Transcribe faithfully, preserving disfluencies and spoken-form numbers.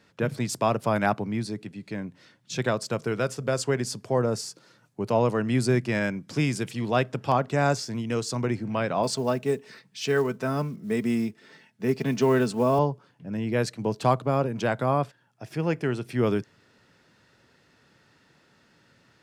Definitely Spotify and Apple Music if you can check out stuff there. That's the best way to support us with all of our music. And please, if you like the podcast and you know somebody who might also like it, share with them. Maybe they can enjoy it as well. And then you guys can both talk about it and jack off. I feel like there was a few other